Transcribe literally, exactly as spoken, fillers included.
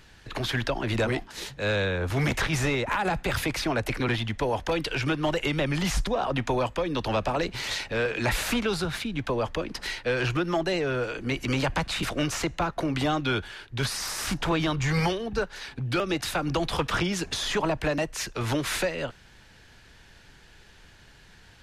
Consultant, évidemment. Oui. Euh, vous maîtrisez à la perfection la technologie du PowerPoint. Je me demandais, et même l'histoire du PowerPoint dont on va parler, euh, la philosophie du PowerPoint. Euh, je me demandais, euh, mais il n'y a pas de chiffre. On ne sait pas combien de, de citoyens du monde, d'hommes et de femmes d'entreprise sur la planète vont faire